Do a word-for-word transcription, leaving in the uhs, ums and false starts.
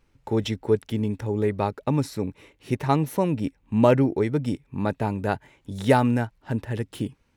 ꯀꯣꯓꯤꯀꯣꯗꯀꯤ ꯅꯤꯡꯊꯧ ꯂꯩꯕꯥꯛ ꯑꯃꯁꯨꯡ ꯍꯤꯊꯥꯡꯐꯝꯒꯤ ꯃꯔꯨꯑꯣꯏꯕꯒꯤ ꯃꯇꯥꯡꯗ ꯌꯥꯝꯅ ꯍꯟꯊꯔꯛꯈꯤ꯫